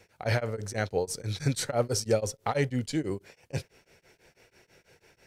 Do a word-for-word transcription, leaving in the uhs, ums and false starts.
I have examples. And then Travis yells, I do too. And